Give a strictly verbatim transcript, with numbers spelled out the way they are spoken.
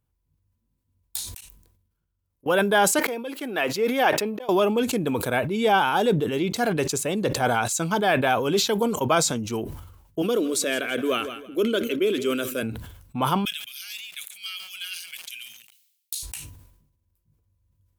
Waɗanda suka yi mulkin Najeriya tun dawowar mulkin dimokuraɗiyya a alif da ɗari tara da casa'in da tara sun haɗa da Olusegun Obasanjo, Umaru Musa Yar'Adua, Goodluck Ebele Jonathan, Muhammadu Buhari da kuma Bola Ahmed Tinubu.